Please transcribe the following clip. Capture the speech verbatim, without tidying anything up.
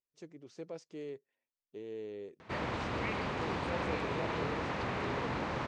hecho que tú sepas que, eh, digamos,